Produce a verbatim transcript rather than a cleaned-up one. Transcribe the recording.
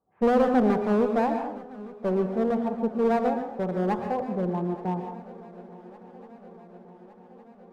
Flores hermafroditas, pedicelos articulados por debajo de la mitad.